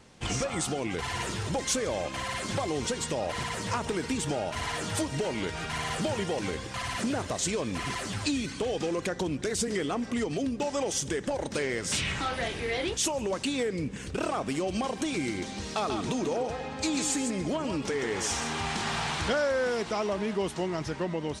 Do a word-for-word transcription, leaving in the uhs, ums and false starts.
béisbol, boxeo, baloncesto, atletismo, fútbol, voleibol, natación y todo lo que acontece en el amplio mundo de los deportes. All right, you ready? Solo aquí en Radio Martí, al duro y sin guantes. ¿Qué tal, amigos? Pónganse cómodos.